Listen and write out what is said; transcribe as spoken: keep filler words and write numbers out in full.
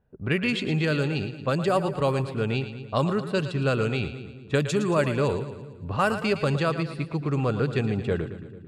British ఇండియాలోని పంజాబు ప్రావిన్స్లోని అమృత్సర్ జిల్లాలోని ఛజుల్వాడీలో భారతీయ పంజాబీ సిక్కు కుటుంబంలో జన్మించాడు.